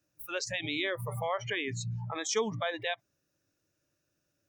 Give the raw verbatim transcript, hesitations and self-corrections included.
for this time of year for forestry, it's, and it shows by the depth